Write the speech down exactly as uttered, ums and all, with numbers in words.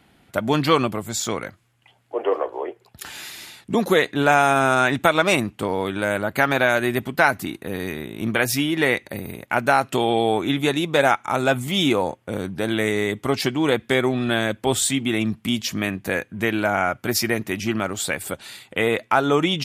Buongiorno professore. Buongiorno a voi. Dunque la, il Parlamento, il, la Camera dei Deputati eh, in Brasile eh, ha dato il via libera all'avvio eh, delle procedure per un eh, possibile impeachment della Presidente Dilma Rousseff. Eh, all'origine